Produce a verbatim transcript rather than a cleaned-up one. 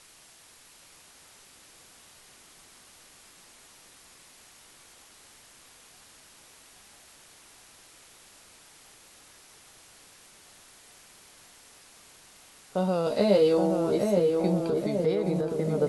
Aham, é, eu, esse filme que eu vi dele, da cena da